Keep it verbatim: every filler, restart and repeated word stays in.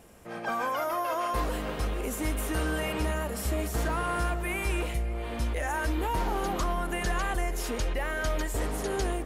Oh, is it too late now to say sorry? Yeah, I know that I let you down. Is it too late